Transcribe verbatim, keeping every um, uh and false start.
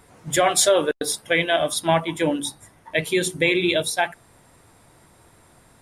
John Service, trainer of Smarty Jones, accused Bailey of sacrificing